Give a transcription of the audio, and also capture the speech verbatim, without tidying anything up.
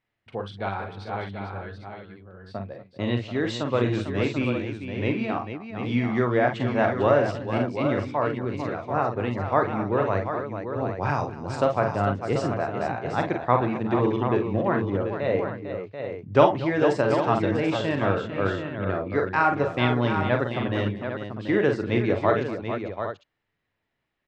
towards God, just how you use that as you heard Sunday. And if you're somebody who's maybe, maybe, maybe you, your reaction to that was, in, in your heart, you wouldn't say it loud, but in your heart, you were like, oh, wow, the stuff I've done isn't that bad. And I could probably even do a little bit more and be okay. Don't hear this as condemnation or, or you know, you're out of the family, you're never coming in. Hear it as maybe a heart.